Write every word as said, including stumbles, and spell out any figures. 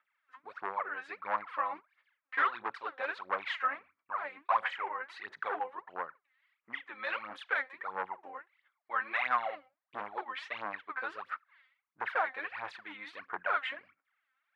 with water is it going from purely what's looked at as a waste stream, right? Offshore, it's, it's go overboard. Meet the minimum spec to go overboard. Where now, you know, what we're seeing is because of the fact that it has to be used in production,